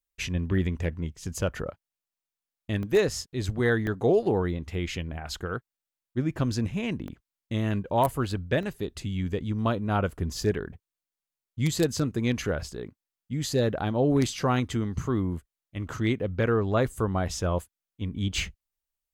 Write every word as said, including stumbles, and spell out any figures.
and breathing techniques, et cetera. And this is where your goal orientation, asker, really comes in handy and offers a benefit to you that you might not have considered. You said something interesting. You said, I'm always trying to improve and create a better life for myself in each